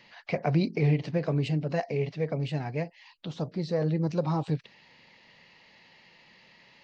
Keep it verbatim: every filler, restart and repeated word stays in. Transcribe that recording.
क्या अभी eighth pay commission, पता है एट्थ पे कमीशन आ गया है, तो सबकी सैलरी मतलब हाँ फिफ्टी